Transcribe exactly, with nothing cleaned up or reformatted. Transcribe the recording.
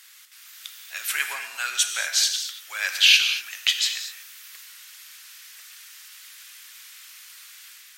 Everyone knows best where the shoe pinches him.